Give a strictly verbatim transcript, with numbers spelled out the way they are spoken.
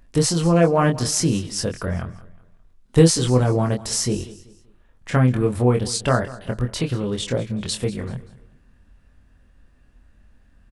"This is what I wanted to see," said Graham. "This is what I wanted to see," trying to avoid a start at a particularly striking disfigurement.